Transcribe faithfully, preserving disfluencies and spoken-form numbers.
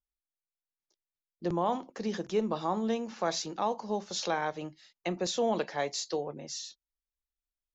De man kriget gjin behanneling foar syn alkoholferslaving en persoanlikheidsstoarnis.